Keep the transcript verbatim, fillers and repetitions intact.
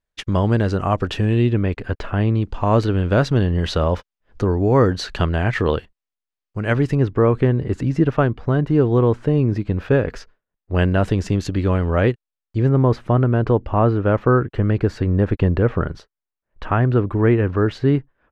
each moment as an opportunity to make a tiny positive investment in yourself, the rewards come naturally. When everything is broken, it's easy to find plenty of little things you can fix. When nothing seems to be going right, even the most fundamental positive effort can make a significant difference. Times of great adversity